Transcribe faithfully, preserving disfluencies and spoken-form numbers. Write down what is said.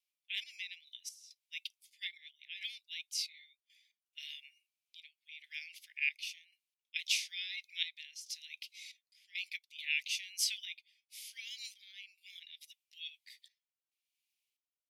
I'm a minimalist, like, primarily. I don't like to, um, you know, wait around for action. I tried my best to, like, crank up the action, so, like, from line one of the book,